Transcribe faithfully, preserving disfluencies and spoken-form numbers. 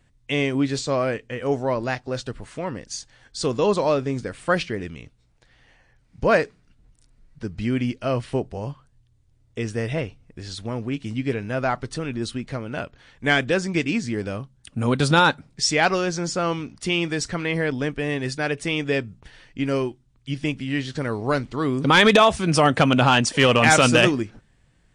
and we just saw an overall lackluster performance. So those are all the things that frustrated me. But the beauty of football is that, hey, this is one week and you get another opportunity this week coming up. Now, it doesn't get easier, though. No, it does not. Seattle isn't some team that's coming in here limping. It's not a team that, you know, you think that you're just going to run through. The Miami Dolphins aren't coming to Heinz Field on Absolutely. Sunday. Absolutely.